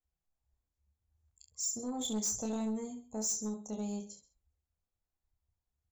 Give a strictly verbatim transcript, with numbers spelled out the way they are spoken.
с нужной стороны посмотреть